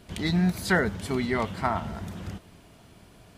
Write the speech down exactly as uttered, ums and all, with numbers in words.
Insert to your cart.